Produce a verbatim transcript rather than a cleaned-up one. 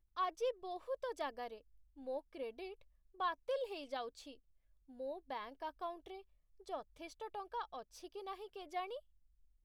ଆଜି ବହୁତ ଜାଗାରେ ମୋ କ୍ରେଡିଟ୍ ବାତିଲ୍ ହେଇଯାଉଛି । ମୋ ବ୍ୟାଙ୍କ୍ ଆକାଉଣ୍ଟରେ ଯଥେଷ୍ଟ ଟଙ୍କା ଅଛି କି ନାହିଁ କେଜାଣି ।